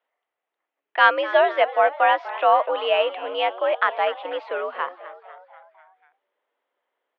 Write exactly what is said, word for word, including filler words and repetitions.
কামিজৰ জেপৰ পৰা ষ্ট্ৰ উলিয়াই ধুনীয়াকৈ আটাইখিনি চুৰুহা